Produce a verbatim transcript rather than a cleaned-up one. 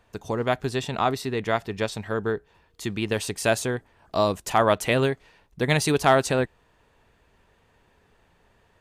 the quarterback position. Obviously, they drafted Justin Herbert to be their successor of Tyrod Taylor. They're going to see what Tyrod Taylor